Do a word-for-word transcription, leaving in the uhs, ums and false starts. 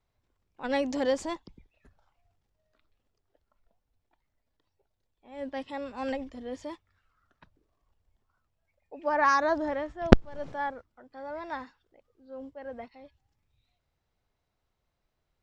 অনেক ধরেছে, এই দেখেন অনেক ধরেছে। উপরে আরো ধরেছে, উপরে তো আর ওঠা যাবে না, জুম করে দেখাই।